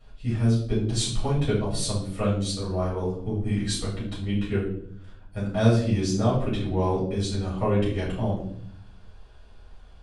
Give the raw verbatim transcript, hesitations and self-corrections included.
He has been disappointed of some friend's arrival whom he expected to meet here, and as he is now pretty well, is in a hurry to get home.